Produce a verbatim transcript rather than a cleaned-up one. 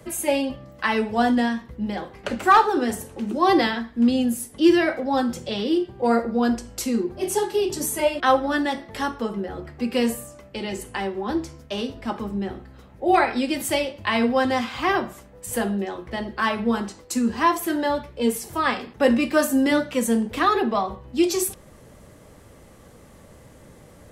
saying I wanna milk. The problem is wanna means either want a or want to. It's okay to say I want a cup of milk because it is I want a cup of milk. Or you can say I wanna have some milk, then I want to have some milk is fine. But because milk is uncountable, you just